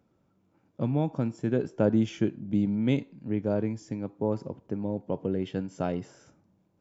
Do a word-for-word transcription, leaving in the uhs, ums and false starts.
a more considered study should be made regarding Singapore's optimal population size